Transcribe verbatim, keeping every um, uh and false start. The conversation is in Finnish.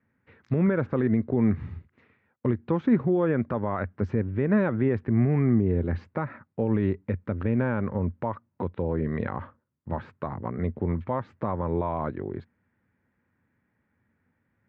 mun mielestä oli, niin kuin, oli tosi huojentavaa, että se Venäjän viesti mun mielestä oli, että Venäjän on pakko toimia vastaavan, niin kuin vastaavan laajuisesti.